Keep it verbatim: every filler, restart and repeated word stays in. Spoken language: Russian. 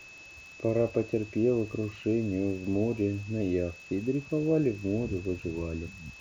Пора потерпела крушение в море, на яхте и дрейфовали в море, выживали.